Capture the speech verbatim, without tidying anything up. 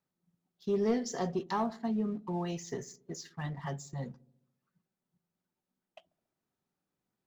He lives at the Al Fayoum oasis, his friend had said.